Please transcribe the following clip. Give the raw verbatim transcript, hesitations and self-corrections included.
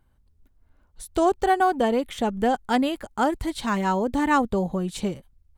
સ્તોત્રનો દરેક શબ્દ અનેક અર્થછાયાઓ ધરાવતો હોય છે.